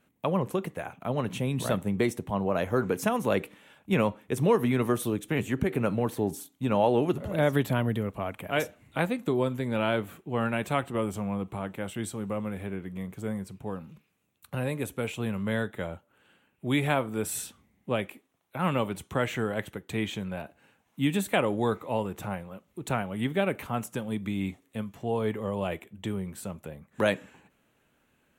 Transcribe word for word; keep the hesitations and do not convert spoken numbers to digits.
I want to look at that. I want to change right. something based upon what I heard. But it sounds like, you know, it's more of a universal experience. You're picking up morsels, you know, all over the place. Every time we do a podcast. I, I think the one thing that I've learned, I talked about this on one of the podcasts recently, but I'm going to hit it again because I think it's important. And I think especially in America, we have this, like, I don't know if it's pressure or expectation that you just got to work all the time. Like, time. Like, you've got to constantly be employed or, like, doing something. Right.